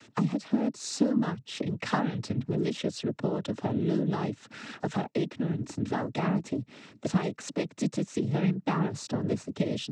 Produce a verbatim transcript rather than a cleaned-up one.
I had heard so much in current and malicious report of her low life, of her ignorance and vulgarity, that I expected to see her embarrassed on this occasion.